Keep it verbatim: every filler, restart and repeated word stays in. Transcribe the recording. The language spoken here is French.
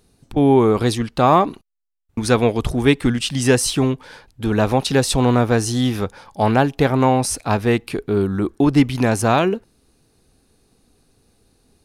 Au résultat, nous avons retrouvé que l'utilisation de la ventilation non invasive en alternance avec euh, le haut débit nasal